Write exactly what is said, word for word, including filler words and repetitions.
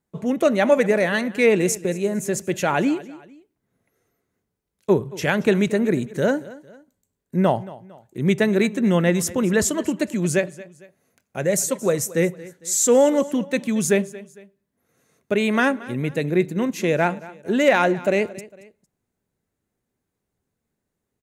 punto andiamo a vedere anche le esperienze speciali. Oh, c'è anche il meet and greet? No, il meet and greet non è disponibile, sono tutte chiuse. Adesso queste sono tutte chiuse. Prima il meet and greet non c'era, le altre